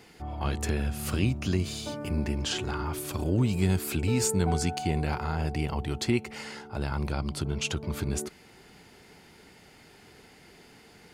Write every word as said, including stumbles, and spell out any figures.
Heute friedlich in den Schlaf, ruhige, fließende Musik hier in der A R D Audiothek. Alle Angaben zu den Stücken findest du